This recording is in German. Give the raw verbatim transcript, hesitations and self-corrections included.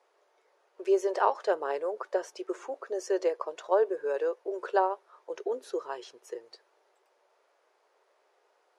Wir sind auch der Meinung, dass die Befugnisse der Kontrollbehörde unklar und unzureichend sind.